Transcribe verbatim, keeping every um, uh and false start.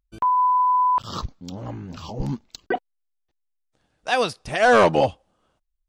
That was terrible.